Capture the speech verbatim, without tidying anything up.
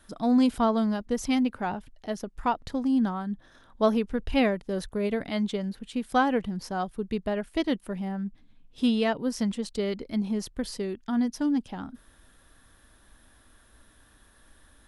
only following up this handicraft as a prop to lean on while he prepared those greater engines which he flattered himself would be better fitted for him, he yet was interested in his pursuit on its own account.